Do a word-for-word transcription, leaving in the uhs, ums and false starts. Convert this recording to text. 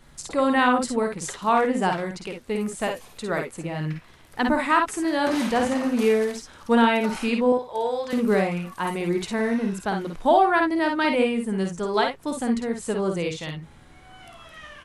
Go now to work as hard as ever to get things set to rights again. And perhaps in another dozen of years, when I am feeble, old, and gray, I may return and spend the poor remnant of my days in this delightful center of civilization.